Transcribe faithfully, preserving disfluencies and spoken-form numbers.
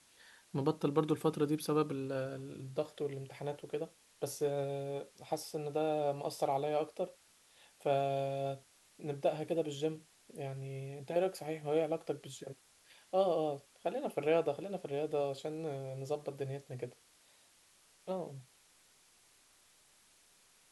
مبطل برضو الفترة دي بسبب ال- الضغط والامتحانات وكده. بس آه، حاسس ان ده مؤثر عليا اكتر. فنبدأها كده بالجيم. يعني انت ايه رأيك صحيح، هو ايه علاقتك بالجيم؟ اه اه، خلينا في الرياضة، خلينا في الرياضة عشان نظبط دنيتنا كده. اه